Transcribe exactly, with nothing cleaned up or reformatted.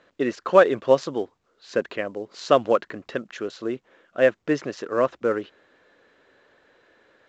"It is quite impossible," said Campbell, somewhat contemptuously. "I have business at Rothbury."